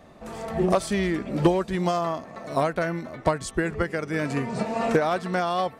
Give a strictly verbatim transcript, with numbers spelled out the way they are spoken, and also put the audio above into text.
ਅਸੀਂ ਦੋ ਟੀਮਾਂ हर टाइम पार्टिसिपेट पे करते हैं जी। तो अज मैं आप